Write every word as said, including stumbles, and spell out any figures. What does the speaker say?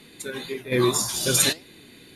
Davis